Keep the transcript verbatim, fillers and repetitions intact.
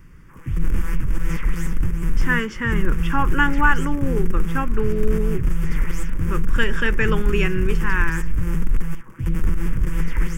ใช่ๆแบบชอบนั่งวาดรูปแบบชอบดูแบบเคยเคยไปโรงเรียนวิชา